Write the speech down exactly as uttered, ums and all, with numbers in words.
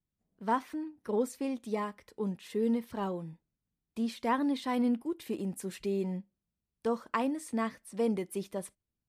Waffen, Großwild, Jagd und schöne Frauen. Die Sterne scheinen gut für ihn zu stehen. Doch eines Nachts wendet sich das